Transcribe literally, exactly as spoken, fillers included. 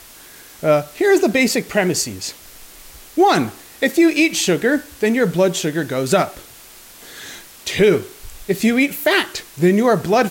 Uh, here's the basic premises. One, if you eat sugar, then your blood sugar goes up. Two, if you eat fat, then your blood